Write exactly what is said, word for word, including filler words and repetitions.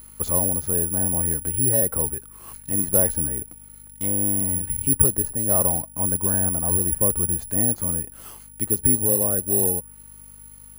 which I don't want to say his name on here, but he had COVID and he's vaccinated. And he put this thing out on, on the gram, and I really fucked with his stance on it, because people were like, well,